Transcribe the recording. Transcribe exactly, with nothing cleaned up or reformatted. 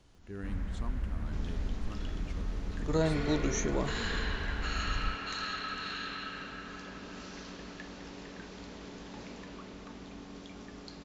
Грань будущего.